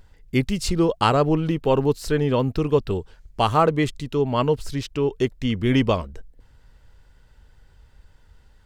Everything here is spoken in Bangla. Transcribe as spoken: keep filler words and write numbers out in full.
এটি ছিল আরাবল্লী পর্বতশ্রেণীর অন্তর্গত পাহাড় বেষ্টিত মানব সৃষ্ট একটি বেড়িবাঁধ।